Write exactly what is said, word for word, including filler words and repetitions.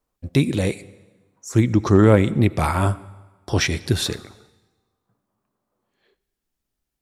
en del af, fordi du kører egentlig bare projektet selv.